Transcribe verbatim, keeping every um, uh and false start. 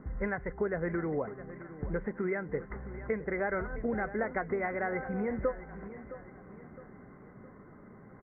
En las escuelas del Uruguay, los estudiantes entregaron una placa de agradecimiento